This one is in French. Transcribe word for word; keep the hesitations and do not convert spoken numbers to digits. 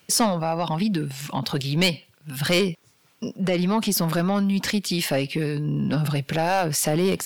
on va avoir envie de, entre guillemets, vrais, d'aliments qui sont vraiment nutritifs, avec un vrai plat salé, et